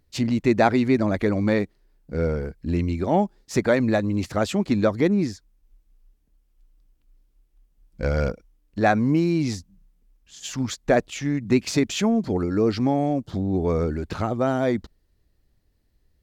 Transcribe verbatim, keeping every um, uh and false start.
facilité d'arrivée dans laquelle on met euh, les migrants, c'est quand même l'administration qui l'organise. Euh, la mise sous statut d'exception pour le logement, pour euh, le travail,